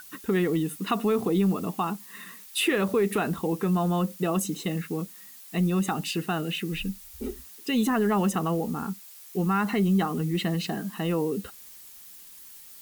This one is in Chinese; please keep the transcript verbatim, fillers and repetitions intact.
特别有意思，他不会回应我的话，却会转头跟猫猫聊起天，说哎，你又想吃饭了是不是？这一下就让我想到我妈，我妈她已经养了于闪闪还有